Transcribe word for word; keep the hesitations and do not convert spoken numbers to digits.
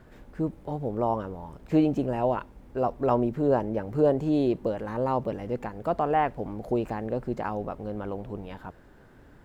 คือพอผมลองอ่ะหมอคือจริงๆแล้วอ่ะเราเรามีเพื่อนอย่างเพื่อนที่เปิดร้านเหล้าเปิดอะไรด้วยกันก็ตอนแรกผมคุยกันก็คือจะเอาแบบเงินมาลงทุนเงี้ยครับ